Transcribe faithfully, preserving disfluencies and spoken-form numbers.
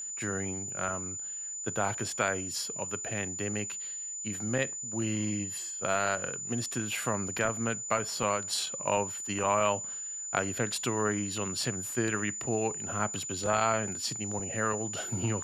during um, the darkest days of the pandemic. You've met with uh, ministers from the government, both sides of the aisle. Uh, you've had stories on the seven thirty report, in Harper's Bazaar, in the Sydney Morning Herald, New York